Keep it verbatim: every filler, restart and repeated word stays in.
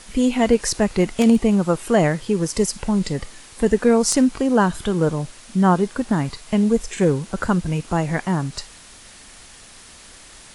If he had expected anything of a flare, he was disappointed, for the girl simply laughed a little, nodded good night, and withdrew, accompanied by her aunt.